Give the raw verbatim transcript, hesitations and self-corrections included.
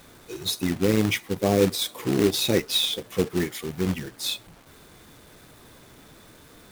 as the range provides cool sites appropriate for vineyards.